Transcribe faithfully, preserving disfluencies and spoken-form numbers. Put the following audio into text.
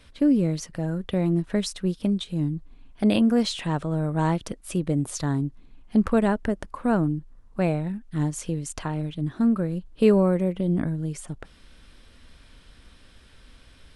Two years ago, during the first week in June, an English traveller arrived at Siebenstein and put up at the Krone, where, as he was tired and hungry, he ordered an early supper.